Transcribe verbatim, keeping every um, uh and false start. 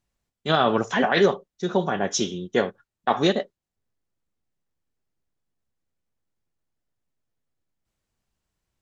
nhưng mà phải nói được chứ không phải là chỉ kiểu đọc viết ấy.